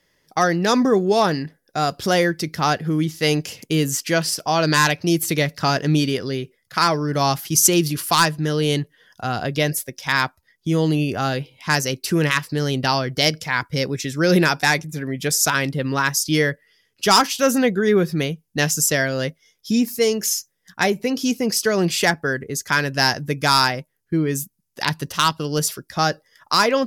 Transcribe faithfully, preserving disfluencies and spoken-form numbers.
Our number one uh, player to cut, who we think is just automatic, needs to get cut immediately, Kyle Rudolph. He saves you five million dollars uh, against the cap. He only uh, has a two point five million dollars dead cap hit, which is really not bad considering we just signed him last year. Josh doesn't agree with me necessarily. He thinks, I think he thinks Sterling Shepard is kind of that the guy who is at the top of the list for cut. I don't